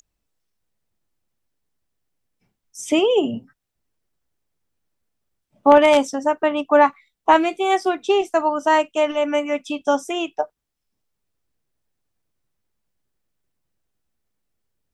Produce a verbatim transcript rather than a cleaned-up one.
Sí, por eso esa película también tiene su chiste, porque sabes que él es medio chistosito.